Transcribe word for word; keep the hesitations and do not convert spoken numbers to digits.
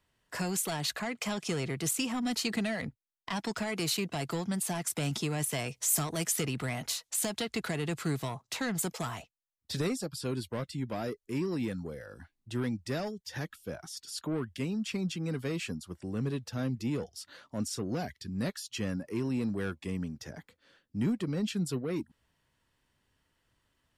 co slash card calculator to see how much you can earn. Apple Card issued by Goldman Sachs Bank U S A, Salt Lake City branch. Subject to credit approval. Terms apply. Today's episode is brought to you by Alienware. During Dell Tech Fest, score game-changing innovations with limited-time deals on select next-gen Alienware gaming tech. New dimensions await.